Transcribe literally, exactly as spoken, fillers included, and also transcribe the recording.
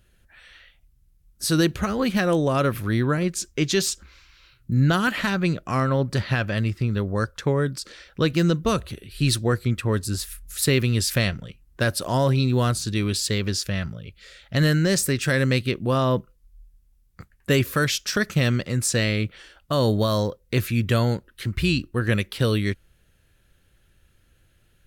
So they probably had a lot of rewrites. It just not having Arnold to have anything to work towards. Like in the book, he's working towards his saving his family. That's all he wants to do is save his family. And in this, they try to make it, well, they first trick him and say, oh, well, if you don't compete, we're going to kill your